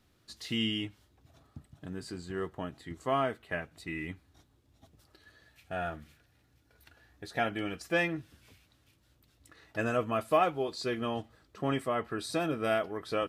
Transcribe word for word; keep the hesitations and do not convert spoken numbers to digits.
T, and this is zero point two five cap T. Um, it's kind of doing its thing. And then of my five volt signal, twenty-five percent of that works out